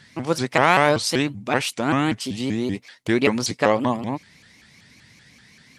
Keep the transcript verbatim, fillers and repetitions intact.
Não vou explicar, eu sei bastante de teoria musical, não. não.